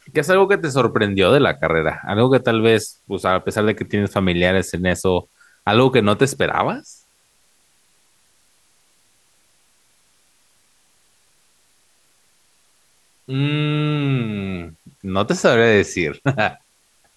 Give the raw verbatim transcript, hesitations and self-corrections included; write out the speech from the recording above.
¿Qué es algo que te sorprendió de la carrera? Algo que tal vez, pues a pesar de que tienes familiares en eso, algo que no te esperabas. Mm, no te sabré decir.